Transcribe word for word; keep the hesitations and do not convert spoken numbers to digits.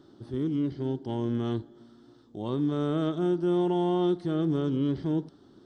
في الحطمة وما أدراك ما الحطمة